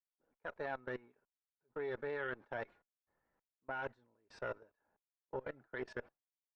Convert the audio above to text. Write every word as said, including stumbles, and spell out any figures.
cut down the degree of air intake marginally so that, or increase it